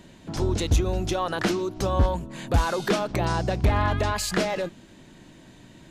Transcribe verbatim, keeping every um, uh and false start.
부재중 전화 두통 바로 걷다가 다시 내려